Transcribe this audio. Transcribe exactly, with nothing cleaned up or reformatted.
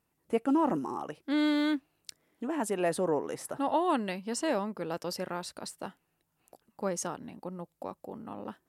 tiedätkö, normaali. Mm. Vähän silleen surullista. No on, ja se on kyllä tosi raskasta, kun ei saa niin kuin nukkua kunnolla.